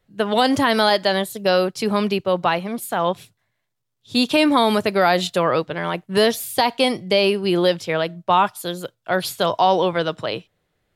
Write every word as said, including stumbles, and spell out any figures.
the one time I let Dennis go to Home Depot by himself, he came home with a garage door opener. Like the second day we lived here, like boxes are still all over the place.